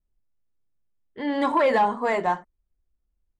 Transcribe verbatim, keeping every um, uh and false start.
嗯，会的，会的。